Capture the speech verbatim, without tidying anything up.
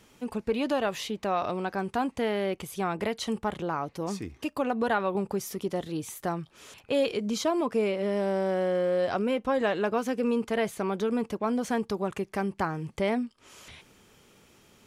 In quel periodo era uscita una cantante che si chiama Gretchen Parlato, sì, che collaborava con questo chitarrista, e diciamo che eh, a me poi la, la cosa che mi interessa maggiormente quando sento qualche cantante